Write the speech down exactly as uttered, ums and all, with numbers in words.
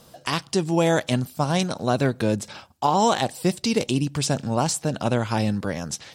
activewear, and fine leather goods, all at fifty to eighty percent less than other high-end brands.